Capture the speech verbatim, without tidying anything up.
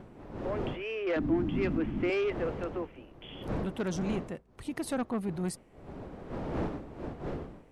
Bom dia, bom dia a vocês e aos seus ouvintes. Doutora Julita, por que, que a senhora convidou esse